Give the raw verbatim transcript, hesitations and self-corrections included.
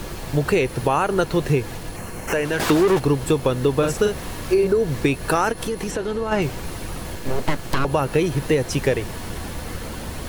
मूंखे एतबार नथो थिए त इन टूर ग्रुप जो बंदोबस्त एॾो बेकार कीअं थी सघंदो आहे। मूं त तौबा कई हिते अची करे।